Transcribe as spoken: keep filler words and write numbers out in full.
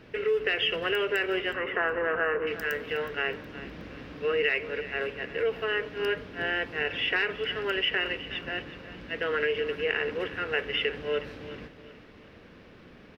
امروز در شمال آذربایجان شرقی و غربی پنجان قلب‌های رگبار پراکنده رخ خواهد داد و در شرق و شمال شرق کشور و دامنه‌های جنوبی البرز هم وزش باد